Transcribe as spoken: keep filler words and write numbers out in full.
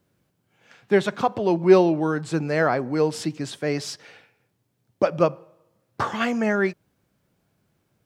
There's a couple of will words in there. I will seek his face. But the primary